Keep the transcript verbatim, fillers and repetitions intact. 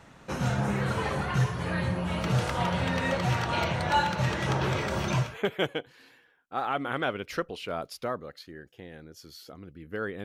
I'm I'm having a triple shot Starbucks here, Can. This is I'm going to be very